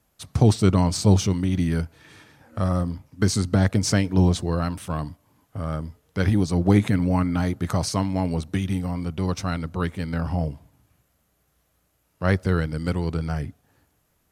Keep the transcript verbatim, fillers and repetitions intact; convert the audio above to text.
posted on social media. Um, this is back in Saint Louis, where I'm from, um, that he was awakened one night because someone was beating on the door trying to break in their home right there in the middle of the night.